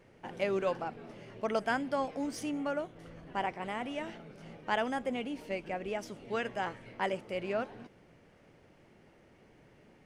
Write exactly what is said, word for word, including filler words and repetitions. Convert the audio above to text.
Europa. Por lo tanto, un símbolo para Canarias, para una Tenerife que abría sus puertas al exterior.